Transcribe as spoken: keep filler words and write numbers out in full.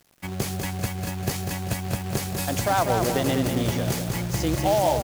and travel within Indonesia, seeing all